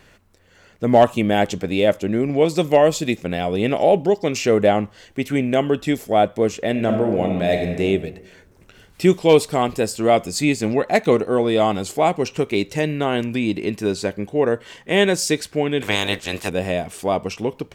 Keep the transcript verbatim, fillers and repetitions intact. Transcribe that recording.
The marquee matchup of the afternoon was the varsity finale, an all-Brooklyn showdown between number two Flatbush and number one Magen David. Two close contests throughout the season were echoed early on as Flatbush took a ten nine lead into the second quarter and a six-point advantage into the half. Flatbush looked to